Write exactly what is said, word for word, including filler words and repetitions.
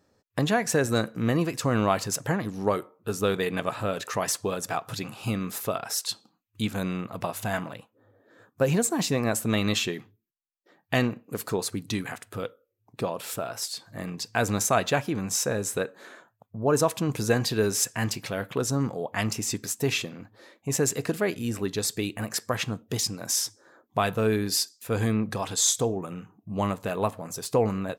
And Jack says that many Victorian writers apparently wrote as though they had never heard Christ's words about putting him first, even above family. But he doesn't actually think that's the main issue. And, of course, we do have to put God first. And as an aside, Jack even says that what is often presented as anti-clericalism or anti-superstition, he says it could very easily just be an expression of bitterness by those for whom God has stolen one of their loved ones. They've stolen their,